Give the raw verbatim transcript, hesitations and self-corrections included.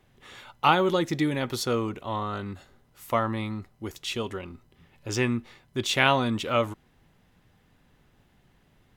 I would like to do an episode on farming with children, as in the challenge of